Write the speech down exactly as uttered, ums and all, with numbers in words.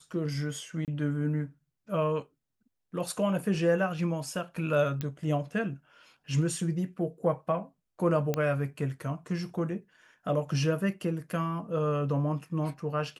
que je suis devenu, heu, lorsqu'en effet j'ai élargi mon cercle, heu, de clientèle, je me suis dit: «Pourquoi pas collaborer avec quelqu'un que je connais?» alors que j'avais quelqu'un, heu, dans mon entourage